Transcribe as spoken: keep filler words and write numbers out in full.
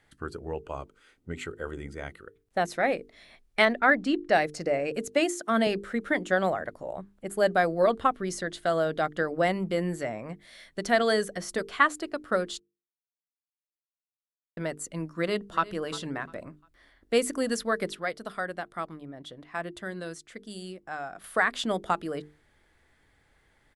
experts at World Pop to make sure everything's accurate. That's right. And our deep dive today, it's based on a preprint journal article. It's led by World Pop research fellow Doctor Wen Binxing. The title is A Stochastic Approach to Estimates in Gridded Population Mapping. Basically, this work gets right to the heart of that problem you mentioned, how to turn those tricky uh, fractional populations